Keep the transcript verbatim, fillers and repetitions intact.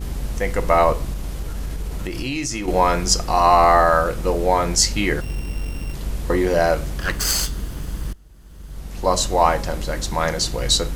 think about the easy ones are the ones here, where you have x plus y times x minus y. So